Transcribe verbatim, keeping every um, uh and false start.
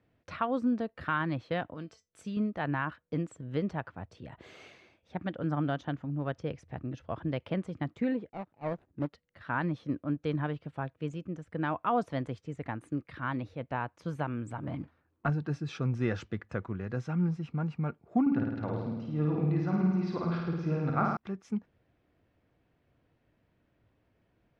tausende Kraniche und ziehen danach ins Winterquartier. Ich habe mit unserem Deutschlandfunk Nova Tierexperten gesprochen. Der kennt sich natürlich auch aus mit Kranichen. Und den habe ich gefragt, wie sieht denn das genau aus, wenn sich diese ganzen Kraniche da zusammensammeln? Also das ist schon sehr spektakulär. Da sammeln sich manchmal hunderttausend Tiere und die sammeln sich so an speziellen Rastplätzen.